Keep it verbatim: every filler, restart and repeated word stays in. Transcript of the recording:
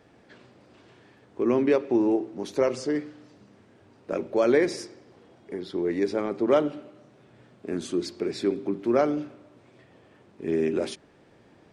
Colombia pudo mostrarse tal cual es, en su belleza natural, en su expresión cultural. Eh, la